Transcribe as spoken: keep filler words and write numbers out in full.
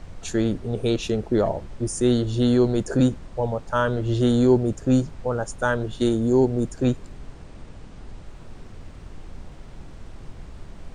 three in Haitian Creole. We say geometry. One more time, geometry. One last time, geometry.